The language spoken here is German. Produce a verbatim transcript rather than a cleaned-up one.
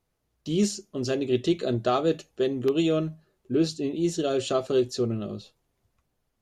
Dies und seine Kritik an David Ben-Gurion lösten in Israel scharfe Reaktionen aus.